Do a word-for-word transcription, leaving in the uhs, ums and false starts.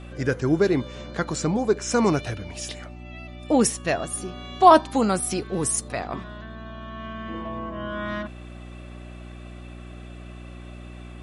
i da te uverim kako sam uvek samo na tebe mislio. Uspeo si, potpuno si uspeo.